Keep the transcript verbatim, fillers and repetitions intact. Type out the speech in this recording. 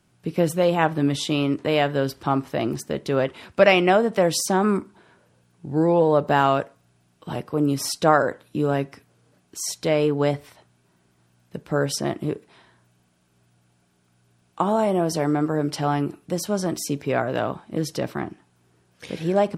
because they have the machine, they have those pump things that do it. But I know that there's some rule about, like, when you start, you, like, stay with the person who... All I know is I remember him telling... This wasn't C P R, though. It was different. But he, like,